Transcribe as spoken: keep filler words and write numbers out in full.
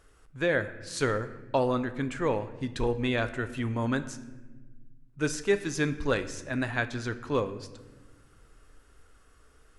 "There, sir, all under control," he told me after a few moments. "The skiff is in place and the hatches are closed."